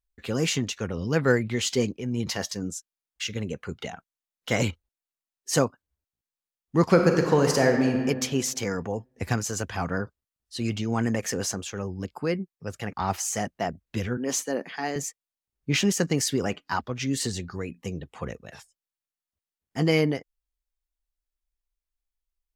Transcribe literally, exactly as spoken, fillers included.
circulation to go to the liver, you're staying in the intestines. You're going to get pooped out. Okay. So real quick with the cholestyramine, it tastes terrible. It comes as a powder. So you do want to mix it with some sort of liquid that's going to offset that bitterness that it has. Usually something sweet like apple juice is a great thing to put it with. And then